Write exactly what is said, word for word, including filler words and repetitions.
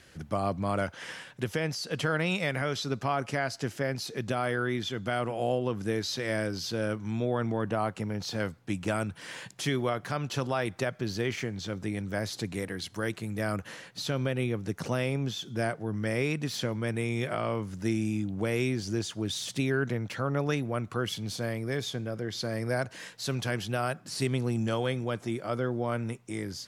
Bob Motta, defense attorney and host of the podcast Defense Diaries, about all of this as uh, more and more documents have begun to uh, come to light, depositions of the investigators breaking down so many of the claims that were made, so many of the ways this was steered internally, one person saying this, another saying that, sometimes not seemingly knowing what the other one is